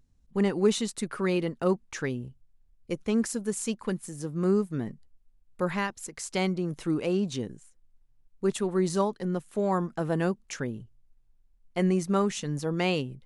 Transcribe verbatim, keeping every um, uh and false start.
When it wishes to create an oak tree, it thinks of the sequences of movement, perhaps extending through ages, which will result in the form of an oak tree. And these motions are made